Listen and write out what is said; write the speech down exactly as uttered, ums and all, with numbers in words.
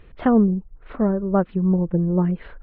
Tell me, for I love you more than life.